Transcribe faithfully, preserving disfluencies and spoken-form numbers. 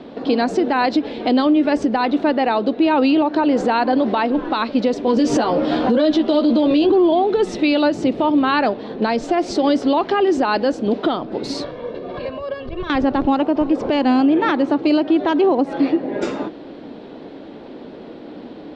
Aqui na cidade, é na Universidade Federal do Piauí, localizada no bairro Parque de Exposição. Durante todo o domingo, longas filas se formaram nas seções localizadas no campus. Demorando demais, já tá com hora que eu tô aqui esperando e nada, essa fila aqui tá de rosca.